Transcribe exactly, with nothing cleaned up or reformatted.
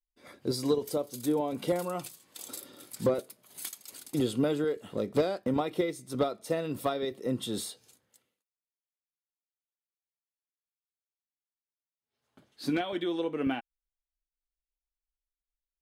This is a little tough to do on camera, but you just measure it like that. In my case, it's about ten and five eighths inches. So now we do a little bit of math.